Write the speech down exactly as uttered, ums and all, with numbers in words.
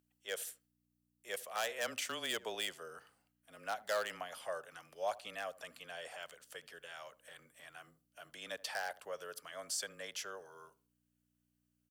if if I am truly a believer and I'm not guarding my heart and I'm walking out thinking I have it figured out and, and I'm I'm being attacked, whether it's my own sin nature or